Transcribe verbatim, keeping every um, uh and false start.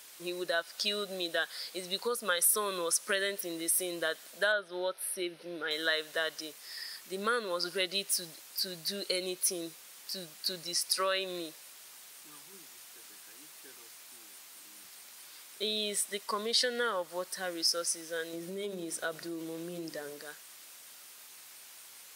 he would have killed me, that it's because my son was present in the scene that that's what saved my life that day. The man was ready to to do anything to to destroy me. Now, who is this person? Can you tell us who he is? He is the Commissioner of Water Resources, and his name is Abdul Mumin Danga.